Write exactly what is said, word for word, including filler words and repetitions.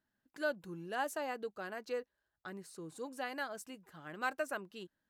कितलो धुल्ल आसा ह्या दुकानाचेर आनी सोंसूंक जायना असली घाण मारता सामकी.